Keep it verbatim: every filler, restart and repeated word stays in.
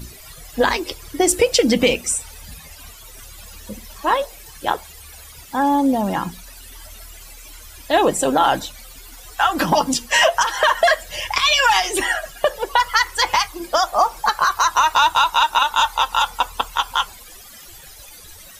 like this picture depicts. Hi, yep, and there we are. Oh, it's so large. Oh God. Anyways, that's a handful.